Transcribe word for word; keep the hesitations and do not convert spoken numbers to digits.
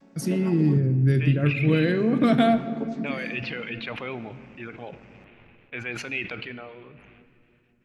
Así, de Sí, tirar fuego. no, hecho, hecho fue humo. Y es como, es el sonidito que uno